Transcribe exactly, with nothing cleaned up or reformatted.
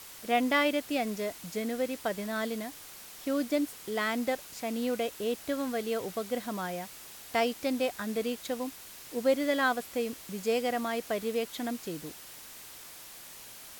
രണ്ടായിരത്തിഅഞ്ച് ജനുവരി പതിനാലിന് Huygens lander ശനിയുടെ ഏറ്റവും വലിയ ഉപഗ്രഹമായ ടൈറ്റൻ്റെ അന്തരീക്ഷവും ഉപരിതലാവസ്ഥയും വിജയകരമായി പര്യവേക്ഷണം ചെയ്തു.